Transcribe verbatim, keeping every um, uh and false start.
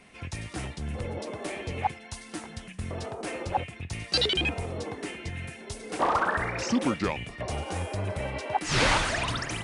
Super jump.